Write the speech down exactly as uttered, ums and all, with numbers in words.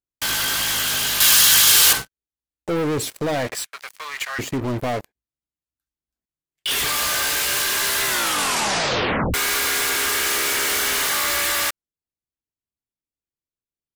Or this Flex with a fully charged two point five.